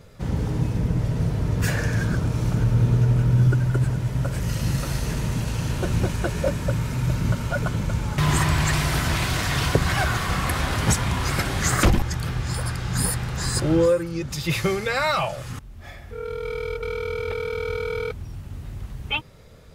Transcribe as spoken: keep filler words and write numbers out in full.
What do you do now?